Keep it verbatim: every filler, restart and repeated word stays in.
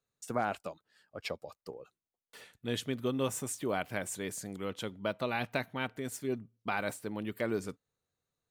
Ezt vártam a csapattól. Na és mit gondolsz a Stuart House Racingről? Csak betalálták Martinsville, bár ezt én mondjuk előzetesen